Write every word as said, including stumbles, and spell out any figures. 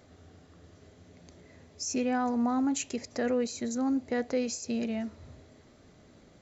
сериал мамочки второй сезон пятая серия